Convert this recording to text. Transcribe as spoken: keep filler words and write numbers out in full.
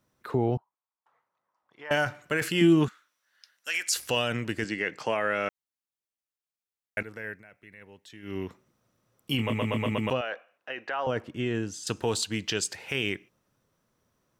Cool. Yeah, but if you like, it's fun because you get Clara out of there not being able to emote, but a Dalek is supposed to be just hate.